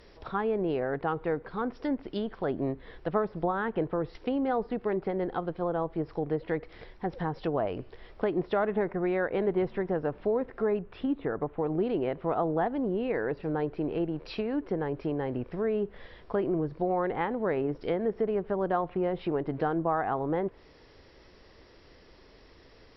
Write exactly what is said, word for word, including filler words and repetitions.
pioneer, Doctor Constance E. Clayton, the first black and first female superintendent of the Philadelphia School District, has passed away. Clayton started her career in the district as a fourth grade teacher before leading it for eleven years from nineteen eighty-two to nineteen ninety-three. Clayton was born and raised in the city of Philadelphia. She went to Dunbar Elementary.